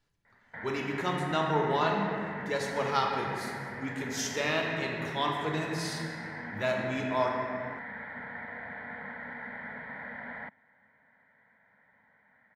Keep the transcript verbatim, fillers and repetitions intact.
When he becomes number one, guess what happens? We can stand in confidence that we are